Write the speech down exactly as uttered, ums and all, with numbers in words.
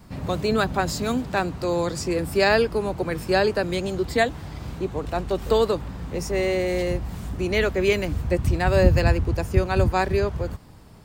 Continua expansión, tanto residencial como comercial y también industrial, y por tanto todo ese dinero que viene destinado desde la Diputación a los barrios, pues